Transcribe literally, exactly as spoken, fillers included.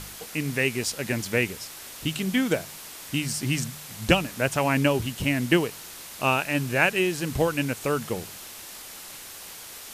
in Vegas against Vegas. He can do that. He's he's done it. That's how I know he can do it. Uh, and that is important in a third goalie.